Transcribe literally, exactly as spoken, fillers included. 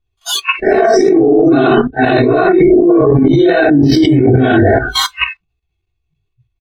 Uma aliwahi kuwa bondia nchini Uganda.